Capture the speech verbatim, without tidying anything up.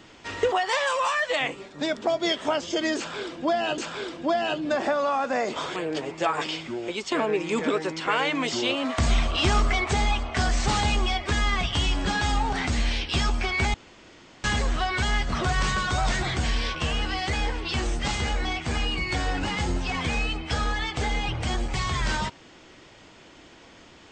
Where the hell are they? The appropriate question is, when, when the hell are they? Wait a minute, Doc. Are you telling me that you built a time machine? You can take a swing at my ego. You can run for my crown. Even if your stare makes me nervous, you ain't gonna take us down.